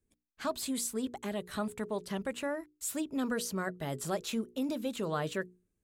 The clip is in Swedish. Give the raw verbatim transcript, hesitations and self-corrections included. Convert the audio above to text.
Helps you sleep at a comfortable temperature? Sleep Number smart beds let you individualize your